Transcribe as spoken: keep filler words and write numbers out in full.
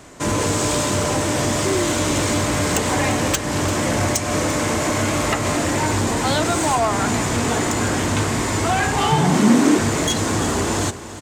A little bit more.